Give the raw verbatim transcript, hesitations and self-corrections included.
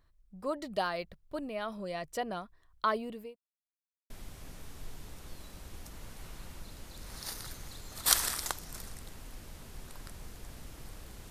good diet ਭੁੰਨਿਆ ਹੋਇਆ ਚਨਾ ਆਯੁਰਵੇਦ